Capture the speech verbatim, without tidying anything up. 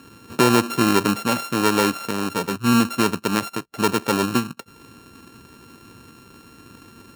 stability of international relations or the unity of a domestic political elite.